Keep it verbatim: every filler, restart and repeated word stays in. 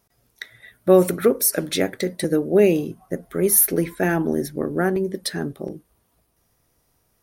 Both groups objected to the way the priestly families were running the temple.